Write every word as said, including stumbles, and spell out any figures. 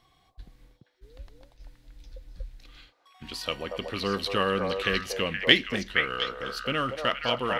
You just have like the preserves jar and the kegs going bait maker, a spinner, trap bobber,